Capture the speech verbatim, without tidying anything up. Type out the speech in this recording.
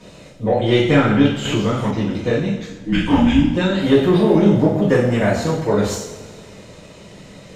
Bon, il a été en lutte souvent contre les Britanniques. Il y a toujours eu beaucoup d'admiration pour le